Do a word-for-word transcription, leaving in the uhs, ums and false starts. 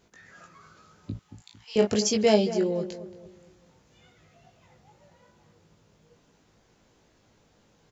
Я про тебя, идиот.